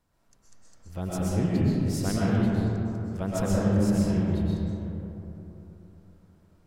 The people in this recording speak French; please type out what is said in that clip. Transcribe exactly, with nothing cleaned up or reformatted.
vingt-cinq minutes, cinq minutes, vingt-cinq minutes, cinq minutes.